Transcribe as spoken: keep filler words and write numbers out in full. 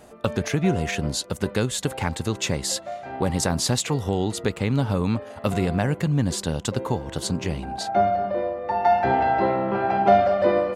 of the tribulations of the ghost of Canterville Chase, when his ancestral halls became the home of the American minister to the court of Saint James.